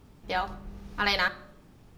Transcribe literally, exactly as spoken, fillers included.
เดี๋ยวอะไรนะ